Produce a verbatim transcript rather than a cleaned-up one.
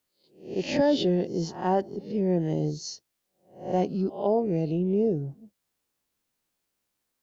The treasure is at the pyramids that you already knew.